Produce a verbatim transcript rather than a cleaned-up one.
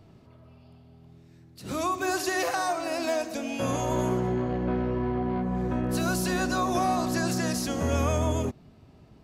Too busy howling at the moon to see the walls as they surround.